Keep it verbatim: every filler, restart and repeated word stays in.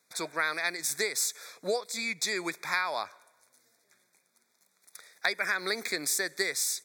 ground, and it's this: what do you do with power? Abraham Lincoln said this: